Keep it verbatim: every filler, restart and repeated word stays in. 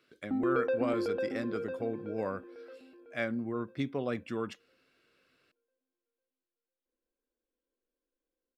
and where it was at the end of the Cold War, and where people like George